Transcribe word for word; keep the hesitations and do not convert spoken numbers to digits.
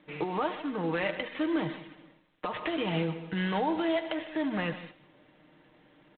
У вас новое СМС. Повторяю, новое СМС.